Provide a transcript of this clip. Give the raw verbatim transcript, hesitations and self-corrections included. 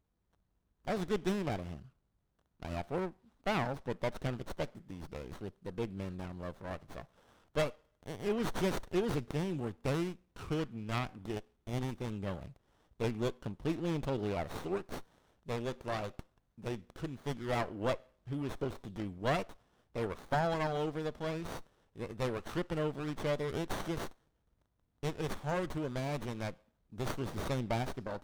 That was a good game out of him. Now, yeah, four fouls, but that's kind of expected these days with the big men down low for Arkansas. But it was just, it was a game where they could not get anything going. They looked completely and totally out of sorts. They looked like they couldn't figure out what, who was supposed to do what. They were falling all over the place. They, they were tripping over each other. It's just, it, it's hard to imagine that this was the same basketball